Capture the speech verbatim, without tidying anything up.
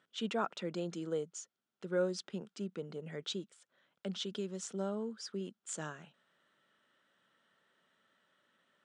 She dropped her dainty lids. The rose pink deepened in her cheeks, and she gave a slow, sweet sigh.